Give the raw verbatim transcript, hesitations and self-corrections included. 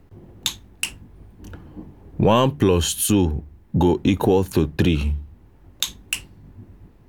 one plus two go equal to three.